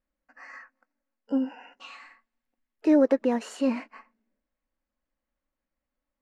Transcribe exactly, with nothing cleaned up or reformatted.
嗯，对我的表现。